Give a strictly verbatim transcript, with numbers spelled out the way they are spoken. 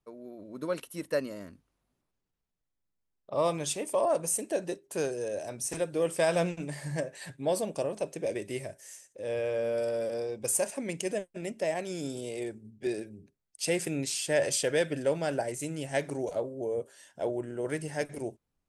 و- ودول كتير تانية يعني. اه انا شايف، اه بس انت اديت آه، امثله بدول فعلا معظم قراراتها بتبقى بايديها. آه، بس افهم من كده ان انت يعني ب- شايف ان الش- الشباب اللي هم اللي عايزين يهاجروا او او اللي اوريدي هاجروا